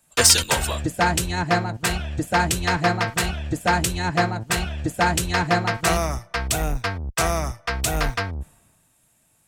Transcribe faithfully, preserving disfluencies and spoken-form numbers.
essa é nova. De sarrinha ela vem, de sarrinha ela vem, de sarrinha ela vem, de sarrinha ela vem. Ah, ah, ah, ah.